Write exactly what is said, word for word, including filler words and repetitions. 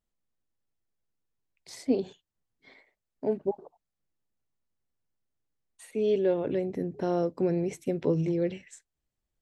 Sí, un poco. Sí, lo, lo he intentado como en mis tiempos libres.